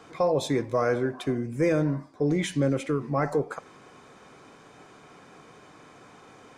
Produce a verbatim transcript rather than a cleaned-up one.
policy advisor to then Police Minister Michael